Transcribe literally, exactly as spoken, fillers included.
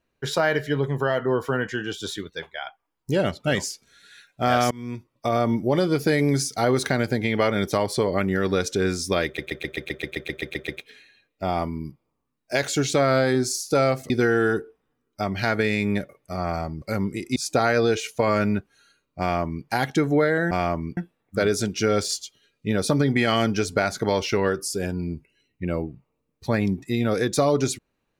site if you're looking for outdoor furniture, just to see what they've got. Yeah, so, nice. Yes. Um, um, one of the things I was kind of thinking about, and it's also on your list, is like um, exercise stuff, either um, having um, um, stylish, fun um, activewear um, that isn't just, you know, something beyond just basketball shorts and, you know, plain, you know, it's all just